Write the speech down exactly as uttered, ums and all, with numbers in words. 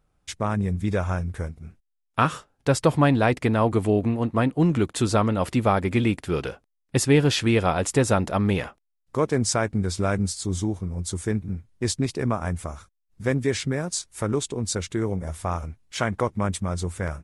Spanien widerhallen könnten. Ach, dass doch mein Leid genau gewogen und mein Unglück zusammen auf die Waage gelegt würde. Es wäre schwerer als der Sand am Meer. Gott in Zeiten des Leidens zu suchen und zu finden, ist nicht immer einfach. Wenn wir Schmerz, Verlust und Zerstörung erfahren, scheint Gott manchmal so fern.